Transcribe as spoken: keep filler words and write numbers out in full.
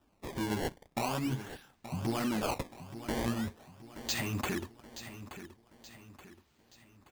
unblemished, untainted.